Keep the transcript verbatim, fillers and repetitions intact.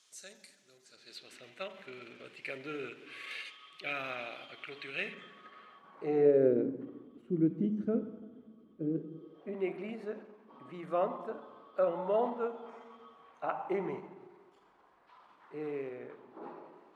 Donc ça fait soixante ans que Vatican deux a clôturé. Et euh, sous le titre euh, « Une Église vivante, un monde à aimer ». Et